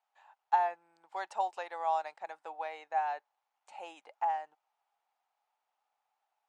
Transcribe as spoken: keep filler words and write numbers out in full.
And we're told later on, and kind of the way that Tate and